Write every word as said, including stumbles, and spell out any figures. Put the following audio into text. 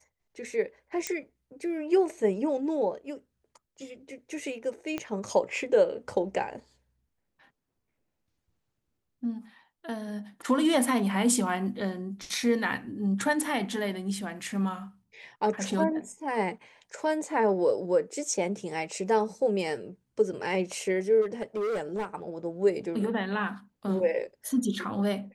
就是它是就是又粉又糯，又就是就就是一个非常好吃的口感。嗯，呃，除了粤菜，你还喜欢嗯吃哪嗯川菜之类的？你喜欢吃吗？啊，还是有川点菜，川菜我我之前挺爱吃，但后面不怎么爱吃，就是它有点辣嘛，我的胃就是有点辣，嗯，对，刺激肠胃。